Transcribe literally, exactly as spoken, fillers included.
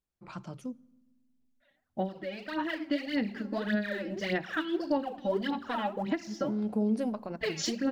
받아줘? 어, 내가 할 때는 그거를 이제 한국어로 번역하라고 했어. 음, 공증받거나. 근데 지금